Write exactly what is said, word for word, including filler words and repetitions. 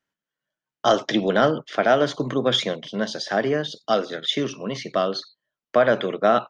El tribunal farà les comprovacions necessàries als arxius municipals per atorgar